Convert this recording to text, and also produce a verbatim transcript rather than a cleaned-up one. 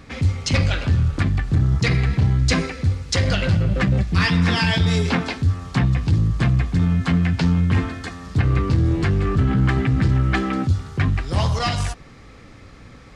Tickle it. Tick, tick, tickle it. I'm Charlie.